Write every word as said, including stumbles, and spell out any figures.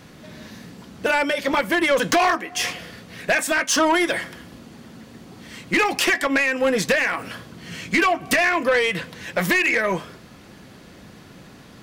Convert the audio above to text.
that I'm making my videos are garbage. That's not true either. You don't kick a man when he's down. You don't downgrade a video